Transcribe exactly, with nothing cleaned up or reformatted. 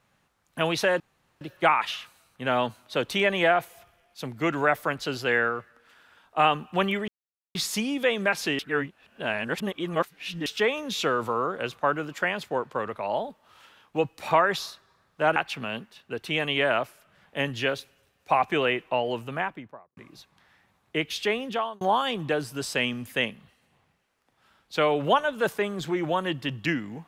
And we said, gosh, you know, so T N E F, some good references there. Um, when you receive a message, you're in the exchange server as part of the transport protocol will parse that attachment, the T N E F, and just populate all of the MAPI properties. Exchange Online does the same thing. So one of the things we wanted to do